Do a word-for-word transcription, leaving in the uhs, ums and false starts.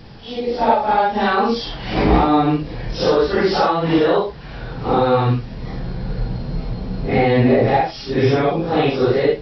It's about five pounds, um, so it's pretty solidly built, um, and that's, there's no complaints with it.